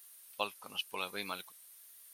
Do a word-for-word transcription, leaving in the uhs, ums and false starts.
Valdkonnas pole võimalikud